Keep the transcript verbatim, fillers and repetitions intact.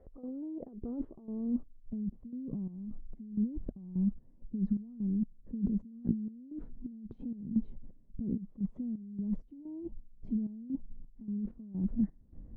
Only above all and through all and with all is one who does not move nor change, but is the same yesterday, today, and forever.